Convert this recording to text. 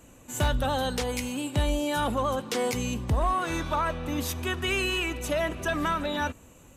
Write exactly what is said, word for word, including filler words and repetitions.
सदा लई गईया हो तेरी कोई बात इश्क दी छेड़ च नवियां